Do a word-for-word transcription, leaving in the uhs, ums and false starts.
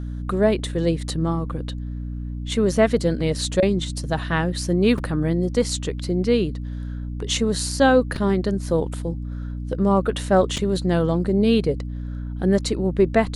great relief to Margaret. She was evidently a stranger to the house, a newcomer in the district indeed, but she was so kind and thoughtful that Margaret felt she was no longer needed, and that it would be better